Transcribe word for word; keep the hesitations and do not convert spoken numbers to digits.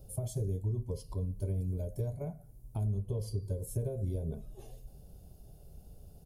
fase de grupos contra Inglaterra, anotó su tercera diana.